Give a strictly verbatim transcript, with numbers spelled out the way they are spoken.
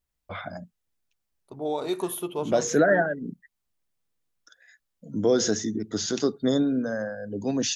صح يعني. طب هو ايه قصته عشان ما بس لا شفتوش؟ يعني، بص يا سيدي، قصته اتنين آه، نجوم